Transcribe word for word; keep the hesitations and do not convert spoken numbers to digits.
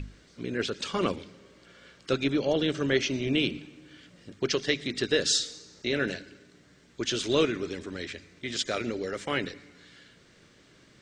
I mean, there's a ton of them. They'll give you all the information you need, which will take you to this, the internet, which is loaded with information. You just got to know where to find it.